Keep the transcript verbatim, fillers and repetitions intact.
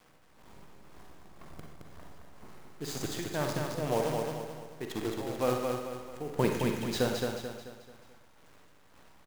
This is the two thousand four model. It was Volvo four point three litre.